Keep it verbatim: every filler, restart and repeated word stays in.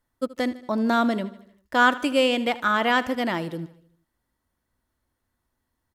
ചന്ദ്രഗുപ്തൻ ഒന്നാമനും കാർത്തികേയന്റെ ആരാധകനായിരുന്നു.